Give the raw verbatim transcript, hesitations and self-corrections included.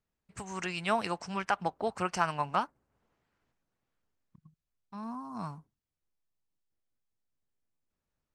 비프 부르기뇽 이거 국물 딱 먹고 그렇게 하는 건가? 아,